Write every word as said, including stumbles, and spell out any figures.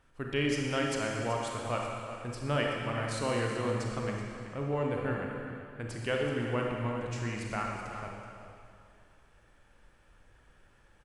For days and nights I had watched the hut, and tonight, when I saw your villains coming, I warned the hermit, and together we went among the trees back of the hut.